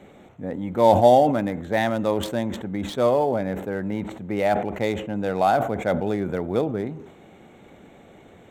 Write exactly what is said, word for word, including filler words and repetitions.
that you go home and examine those things to be so, and if there needs to be application in their life, which I believe there will be,